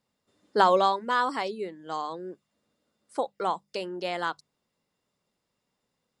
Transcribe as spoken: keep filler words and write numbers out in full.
流浪貓喺元朗福樂徑嘅垃圾